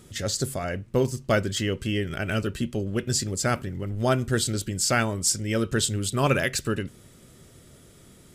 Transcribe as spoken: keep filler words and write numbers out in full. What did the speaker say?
justified, both by the G O P and, and other people witnessing what's happening, when one person is being silenced and the other person who's not an expert in